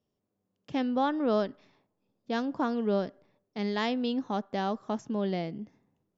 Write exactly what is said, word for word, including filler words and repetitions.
Camborne Road Yung Kuang Road and Lai Ming Hotel Cosmoland